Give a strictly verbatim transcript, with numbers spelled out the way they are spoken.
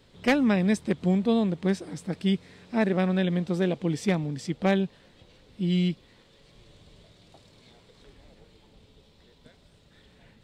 Calma en este punto donde pues hasta aquí arribaron elementos de la policía municipal y